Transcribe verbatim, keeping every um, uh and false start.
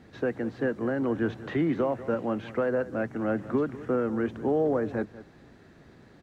Second set, Lendl just tees off that one straight at McEnroe. Good firm wrist, always had...